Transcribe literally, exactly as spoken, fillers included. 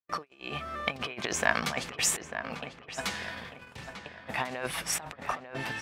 engages them, like there's them, like there's a kind of separate kind of